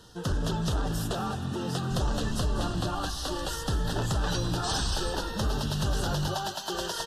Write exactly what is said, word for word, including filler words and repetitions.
Try to stop this, fight until I'm nauseous, 'cause I will not quit, not because I want this.